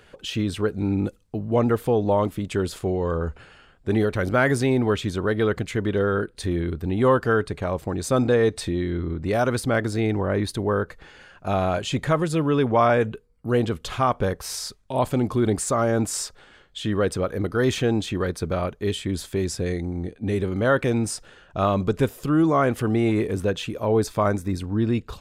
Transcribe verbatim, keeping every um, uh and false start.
She's written wonderful long features for the New York Times Magazine, where she's a regular contributor, to The New Yorker, to California Sunday, to The Atavist Magazine, where I used to work. Uh, she covers a really wide range of topics, often including science. She writes about immigration. She writes about issues facing Native Americans. Um, but the through line for me is that she always finds these really